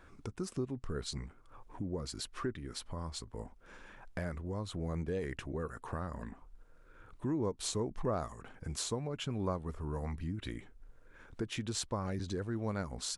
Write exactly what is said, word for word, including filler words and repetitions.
But this little person, who was as pretty as possible, and was one day to wear a crown, grew up so proud and so much in love with her own beauty that she despised everyone else